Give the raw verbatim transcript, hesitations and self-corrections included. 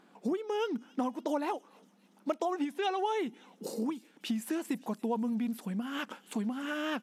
หุยมึงนอนกูโตแล้วมันโตเป็นผีเสื้อแล้วเว้ยโอ้ยผีเสื้อสิบกว่าตัวมึงบินสวยมากสวยมาก